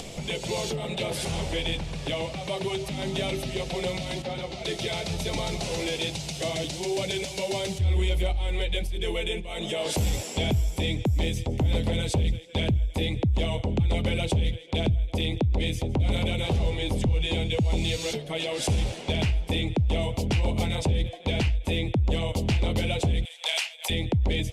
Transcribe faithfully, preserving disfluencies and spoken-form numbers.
The program just stop with it. Yo, have a good time, girl. Free up on your mind, cause nobody can't hit your man, don't let it. Cause you are the number one, girl. Wave your hand, make them see the wedding band. Yo, shake that thing, miss. Kinda, kinda shake that thing. Yo, Annabella, shake that thing, miss. Donna, Donna, yo, Miss Jody, and the one named Rebecca. Yo, shake that thing. Yo, go Anna, shake that thing. Yo, Annabella, shake that thing, miss.